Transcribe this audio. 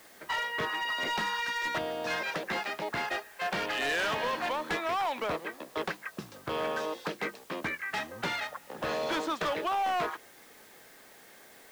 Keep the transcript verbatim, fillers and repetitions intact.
Yeah, we're bucking on, baby. This is the world.